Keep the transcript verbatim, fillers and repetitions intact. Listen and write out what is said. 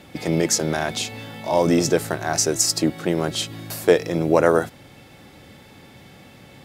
You can mix and match all these different assets to pretty much fit in whatever